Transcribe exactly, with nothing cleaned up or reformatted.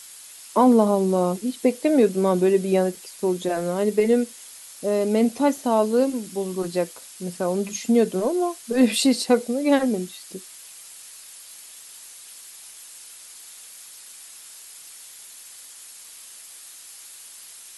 Allah Allah. Hiç beklemiyordum ha böyle bir yan etkisi olacağını. Hani benim e, mental sağlığım bozulacak. Mesela onu düşünüyordum ama böyle bir şey hiç aklıma gelmemişti.